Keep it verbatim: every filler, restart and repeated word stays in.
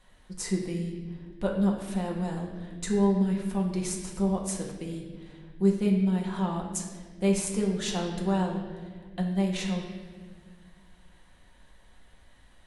To thee, but not farewell, to all my fondest thoughts of thee. Within my heart they still shall dwell, and they shall